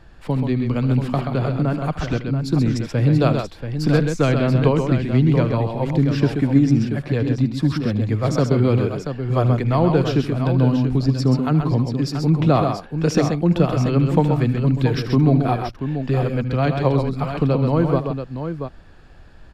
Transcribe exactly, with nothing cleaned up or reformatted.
von dem brennenden Frachter hatten ein Abschleppen zunächst verhindert. Zuletzt sei dann deutlich weniger Rauch auf dem Schiff gewesen, erklärte die zuständige Wasserbehörde. Wann genau das Schiff an der neuen Position ankommt, ist unklar. Das hängt unter anderem vom Wind und der Strömung ab, der mit dreitausendachthundert Neuwagen